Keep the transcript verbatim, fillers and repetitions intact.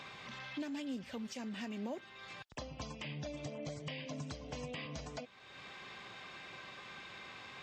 năm hai nghìn không trăm hai mươi mốt.